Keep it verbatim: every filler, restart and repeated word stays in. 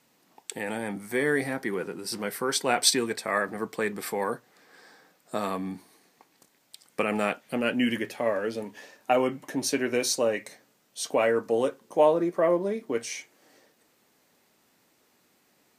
and I am very happy with it. This is my first lap steel guitar. I've never played before, um, but I'm not I'm not new to guitars, and I would consider this like Squier Bullet quality probably, which